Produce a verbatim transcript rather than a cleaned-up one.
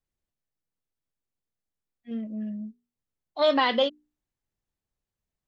Ừ, ừ. Ê bà đi